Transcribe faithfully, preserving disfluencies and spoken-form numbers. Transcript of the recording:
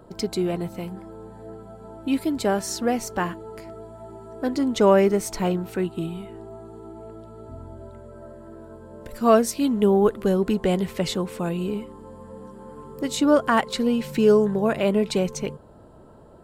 to do anything. You can just rest back and enjoy this time for you, because you know it will be beneficial for you, that you will actually feel more energetic